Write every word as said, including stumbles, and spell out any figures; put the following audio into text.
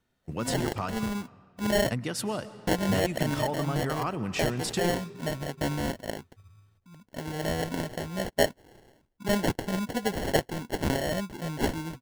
What's in your podcast? And guess what? Now you can call them on your auto insurance too.